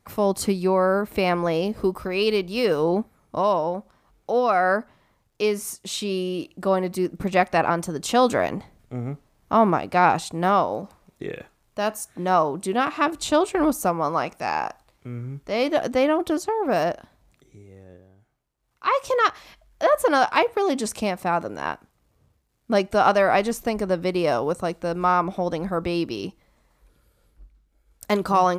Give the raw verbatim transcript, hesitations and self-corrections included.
thankful to your family who created you? Oh, or is she going to do project that onto the children? Mm-hmm. Oh my gosh, no. Yeah. That's no. Do not have children with someone like that. Mm-hmm. They they don't deserve it. Yeah. I cannot. That's another. I really just can't fathom that. Like the other. I just think of the video with like the mom holding her baby and calling